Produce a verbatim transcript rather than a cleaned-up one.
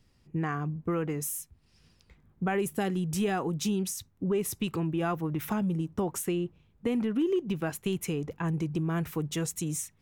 na brothers. Barrister Lydia Ojims, wey speak on behalf of the family, talk say dem dey really devastated and they demand for justice.